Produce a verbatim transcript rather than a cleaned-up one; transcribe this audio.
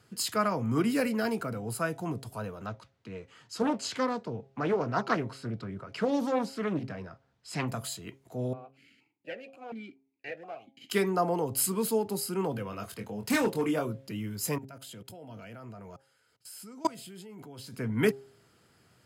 力を無理やり何かで抑え込むとかではなくって、その力と、まあ、要は仲良くするというか、共存するみたいな選択肢。こう、闇雲に危険なものを潰そうとするのではなくて、こう、手を取り合うっていう選択肢をトーマが選んだのが、すごい主人公してて、めっ